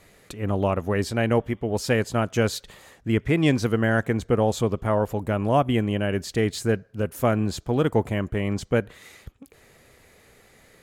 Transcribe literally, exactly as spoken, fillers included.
in a lot of ways. And I know people will say it's not just the opinions of Americans, but also the powerful gun lobby in the United States that, that funds political campaigns. But